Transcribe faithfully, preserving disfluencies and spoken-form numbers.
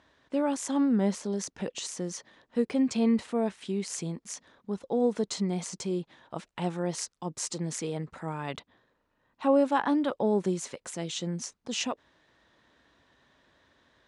There are some merciless purchasers who contend for a few cents with all the tenacity of avarice, obstinacy, and pride. However, under all these vexations, the shop